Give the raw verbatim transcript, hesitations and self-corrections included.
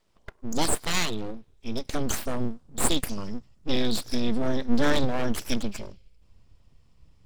this value, and it comes from SQLine, is a very, very large integer.